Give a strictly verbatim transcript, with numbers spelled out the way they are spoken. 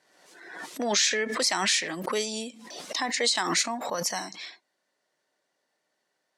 牧师不想使人皈依，他只想生活在